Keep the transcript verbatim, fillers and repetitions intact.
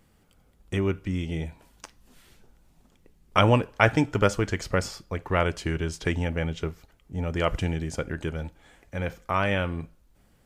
it would be, I want, I think the best way to express like gratitude is taking advantage of, you know, the opportunities that you're given. And if I am